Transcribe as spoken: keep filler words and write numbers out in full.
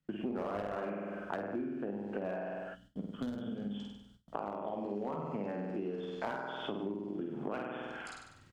You know, I, I, I do think that the president, uh, on the one hand, is absolutely right